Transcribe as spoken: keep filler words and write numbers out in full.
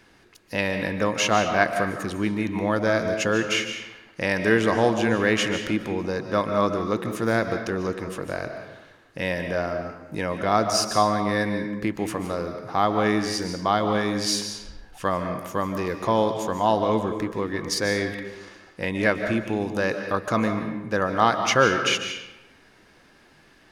and, and don't shy back from it, because we need more of that in the church. And there's a whole generation of people that don't know they're looking for that, but they're looking for that. And, uh, you know, God's calling in people from the highways and the byways, from from the occult, from all over. People are getting saved. And you have people that are coming that are not churched,